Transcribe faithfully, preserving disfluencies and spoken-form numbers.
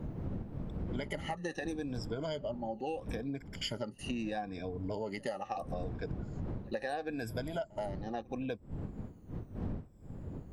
لكن حد تاني بالنسبه له هيبقى الموضوع كانك شتمتيه يعني، او اللي هو جيتي على حقه او كده. لكن انا بالنسبه لي لا، يعني انا كل